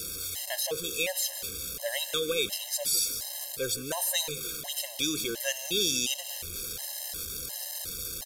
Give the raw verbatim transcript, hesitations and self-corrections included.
And so he answered, there ain't no way, Jesus. There's nothing we can do here. The need